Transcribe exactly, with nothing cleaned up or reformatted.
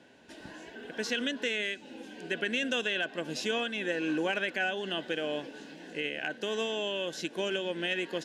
Especialmente dependiendo de la profesión y del lugar de cada uno, pero eh, a todo psicólogo, médico,